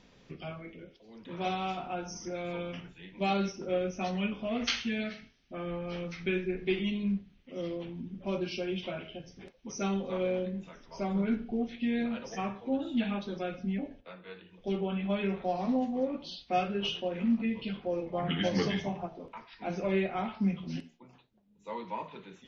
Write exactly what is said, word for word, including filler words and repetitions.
و از و از ساموئل خواست که به این پادشاهیش برکت بده. ساموئل گفت که صبر کن، یه هفته بعد میاد، قربانی هایی رو خواهم آورد، بعدش خواهیم دید که قربان پاسخ خواهد داد. از آیه عهد میخونیم.